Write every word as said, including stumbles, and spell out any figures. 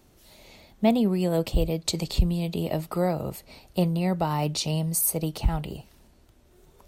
Many relocated to the community of Grove in nearby James City County.